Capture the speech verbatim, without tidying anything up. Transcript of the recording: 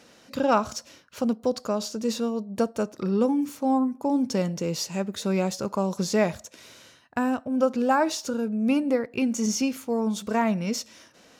kracht van de podcast, het is wel dat dat longform content is, heb ik zojuist ook al gezegd. Uh, omdat luisteren minder intensief voor ons brein is,